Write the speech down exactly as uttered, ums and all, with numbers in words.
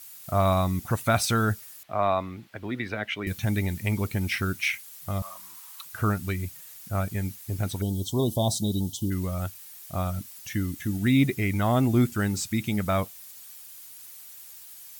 um, professor. Um, I believe he's actually attending an Anglican church um, currently uh, in in Pennsylvania. It's really fascinating to uh, uh, to to read a non-Lutheran speaking about